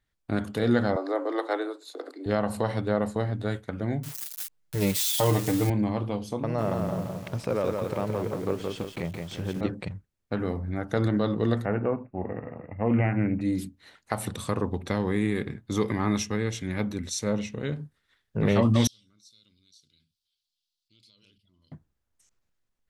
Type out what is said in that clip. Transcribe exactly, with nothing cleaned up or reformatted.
انا كنت قايل لك على اللي بقول لك عليه ده، اللي يعرف واحد يعرف واحد ده يكلمه. حاول ماشي. اكلمه النهارده اوصل له. انا اسال على قطر عامه بيأجروا الشاشات كام، الشاشات دي حلو. بكام؟ حلو أوي. انا هكلم بقى اللي بقول لك عليه دوت، وهقول له يعني ان دي حفله تخرج وبتاع، وايه زق معانا شويه عشان يهدي السعر شويه. ونحاول نوصل ماشي. لسعر مناسب يعني. نطلع بيه كام.